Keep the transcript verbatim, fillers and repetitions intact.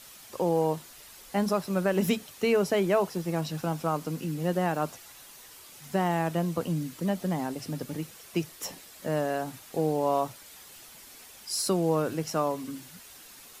Och en sak som är väldigt viktig att säga också till kanske framförallt de yngre, det är att världen på internet, den är liksom inte på riktigt. Eh, och så liksom